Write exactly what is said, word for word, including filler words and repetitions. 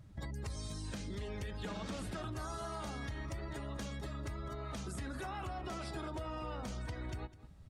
Миндет ягыздырна, зинһар адаштырма.